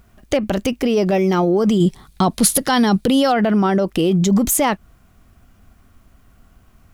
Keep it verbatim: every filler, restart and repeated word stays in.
ಮತ್ತೆ ಪ್ರತಿಕ್ರಿಯೆಗಳನ್ನ ಓದಿ ಆ ಪುಸ್ತಕನ ಪ್ರೀ ಆರ್ಡರ್ ಮಾಡೋಕೆ ಜುಗುಪ್ಸೆ ಆಗ್